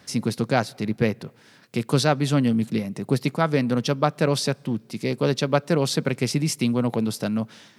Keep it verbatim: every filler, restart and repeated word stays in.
In questo caso, ti ripeto, che cosa ha bisogno il mio cliente? Questi qua vendono ciabatte rosse a tutti, che quelle ciabatte rosse perché si distinguono quando stanno